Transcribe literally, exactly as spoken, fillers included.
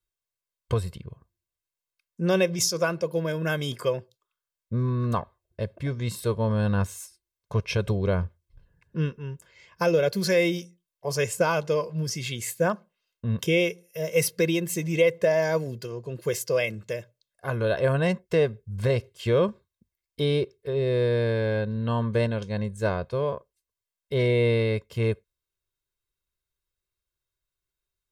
positivo. Non è visto tanto come un amico? Mm, no, è più visto come una scocciatura. Mm-mm. Allora, tu sei o sei stato musicista, mm. che eh, esperienze dirette hai avuto con questo ente? Allora, è un ente vecchio e eh, non ben organizzato, e che